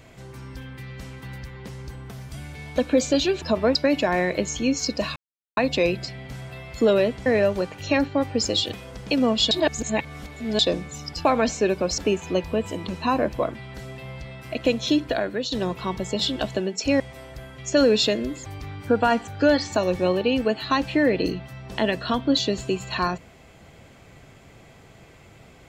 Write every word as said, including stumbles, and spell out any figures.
The Precision Cover Spray Dryer is used to dehydrate fluid material with care for precision, emotion, transitions to pharmaceutical speeds liquids into powder form. It can keep the original composition of the material. Solutions provides good solubility with high purity and accomplishes these tasks